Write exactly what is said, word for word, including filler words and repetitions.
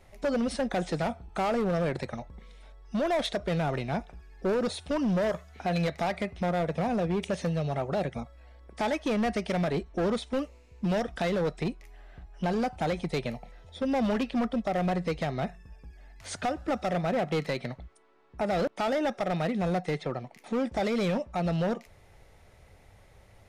முப்பது நிமிஷம் கழிச்சு தான் காலை உணவை எடுத்துக்கணும். மூணாவது ஸ்டெப் என்ன அப்படின்னா, ஒரு ஸ்பூன் மோர், நீங்கள் பாக்கெட் மோராக எடுக்கலாம், இல்லை வீட்டில் செஞ்ச மோராக கூட இருக்கலாம். தலைக்கு எண்ணெய் தேய்க்கிற மாதிரி ஒரு ஸ்பூன் மோர் கையில் ஊற்றி நல்லா தலைக்கு தேய்க்கணும். சும்மா முடிக்கு மட்டும் படுற மாதிரி தேய்க்காம ஸ்கல்ப்ல படுற மாதிரி அப்படியே தேய்க்கணும். அதாவது தலையில படுற மாதிரி நல்லா தேய்ச்சி விடணும். ஃபுல் தலையிலையும் அந்த மோர்